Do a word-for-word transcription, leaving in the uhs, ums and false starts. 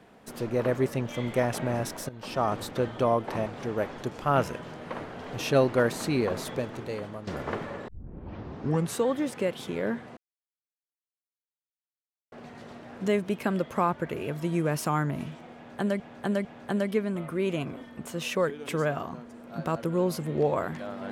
to get everything from gas masks and shots to dog tag direct deposit. Michelle Garcia spent the day among them. When soldiers get here, they've become the property of the U S Army. And they're, and they're, and they're given a greeting. It's a short drill about the rules of war.